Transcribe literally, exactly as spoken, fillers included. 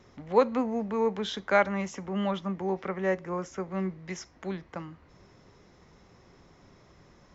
Вот было, было бы шикарно, если бы можно было управлять голосовым без пультом.